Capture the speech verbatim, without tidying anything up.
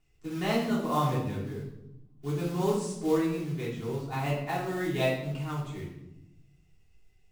The men of Ahmednugger were the most sporting individuals I had ever yet encountered.